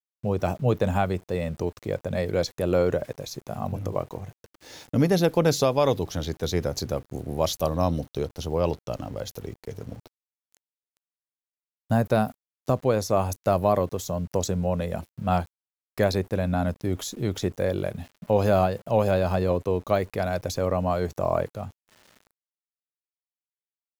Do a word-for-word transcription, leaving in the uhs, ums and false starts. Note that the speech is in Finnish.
muita, muiden hävittäjien tutkia, että ne ei yleensäkään löydä edes sitä ammuttavaa kohdetta. No miten se kone saa varoituksen sitten siitä, että sitä vastaan on ammuttu, jotta se voi aloittaa nämä väistöliikkeet ja muuta? Näitä tapoja saada tämä varoitus on tosi monia. Mä käsittelen nämä nyt yks, yksitellen. Ohjaaja, ohjaajahan joutuu kaikkia näitä seuraamaan yhtä aikaa.